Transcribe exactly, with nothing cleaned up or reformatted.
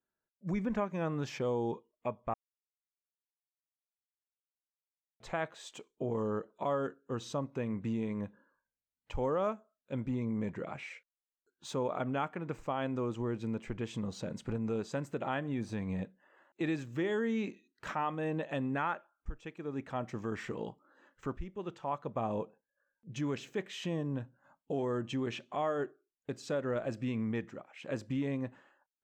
We've been talking on the show about text or art or something being Torah and being Midrash. So I'm not going to define those words in the traditional sense, but in the sense that I'm using it, it is very common and not particularly controversial for people to talk about Jewish fiction or Jewish art, et cetera, as being Midrash, as being